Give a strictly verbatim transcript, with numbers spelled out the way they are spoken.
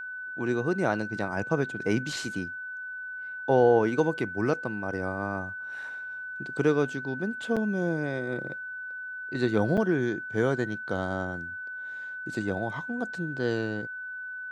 우리가 흔히 아는 그냥 알파벳 좀 에이 비 씨 디. 어, 이거밖에 몰랐단 말이야. 근데 그래가지고 맨 처음에 이제 영어를 배워야 되니까 이제 영어 학원 같은데